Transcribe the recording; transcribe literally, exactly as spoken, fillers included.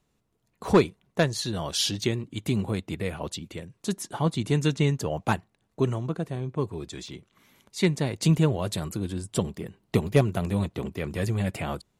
会，但是哦，时间一定会 delay 好几天。这好几天之间怎么办？滚龙不跟条件报告就是现在，今天我要讲这个就是重点，重点当中的重点，大家这边要听好，